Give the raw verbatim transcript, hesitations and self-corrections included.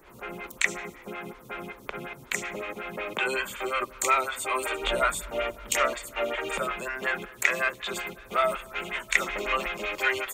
Do it for the block, so it's a trust, trust. Something in the air, just about something like dreams.